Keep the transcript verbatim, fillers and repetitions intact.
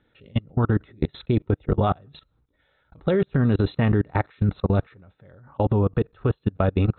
in order to escape with your lives. A player's turn is a standard action selection affair, although a bit twisted by the